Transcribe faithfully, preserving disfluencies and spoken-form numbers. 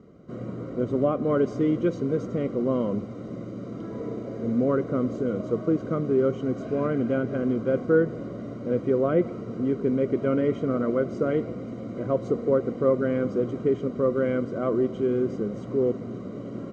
There's a lot more to see just in this tank alone, and more to come soon. So please come to the Ocean Exploring in downtown New Bedford, and if you like, you can make a donation on our website to help support the programs, educational programs, outreaches, and school